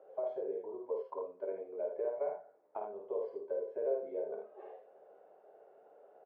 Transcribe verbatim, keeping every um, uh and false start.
fase de grupos contra Inglaterra, anotó su tercera diana.